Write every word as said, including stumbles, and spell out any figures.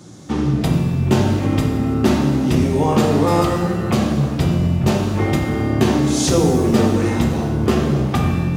You wanna run, show your ammo.